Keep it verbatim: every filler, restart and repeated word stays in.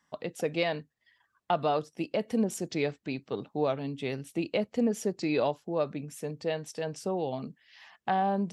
It's again about the ethnicity of people who are in jails, the ethnicity of who are being sentenced, and so on. And